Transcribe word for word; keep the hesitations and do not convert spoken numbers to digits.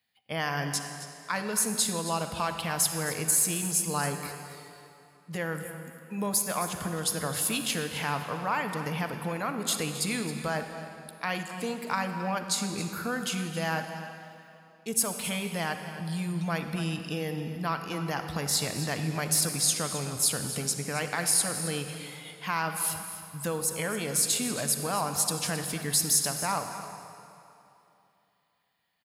And I listen to a lot of podcasts where it seems like they're, most of the entrepreneurs that are featured have arrived and they have it going on, which they do. But I think I want to encourage you that it's okay that you might be in not in that place yet, and that you might still be struggling with certain things, because I, I certainly have those areas too as well. I'm still trying to figure some stuff out.